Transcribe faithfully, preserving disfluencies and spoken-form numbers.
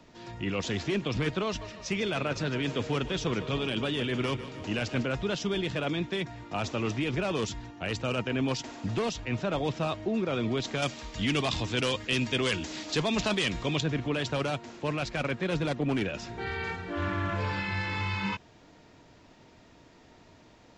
Y los seiscientos metros siguen las rachas de viento fuerte, sobre todo en el Valle del Ebro, y las temperaturas suben ligeramente hasta los diez grados. A esta hora tenemos dos en Zaragoza, un grado en Huesca y uno bajo cero en Teruel. Sepamos también cómo se circula a esta hora por las carreteras de la comunidad.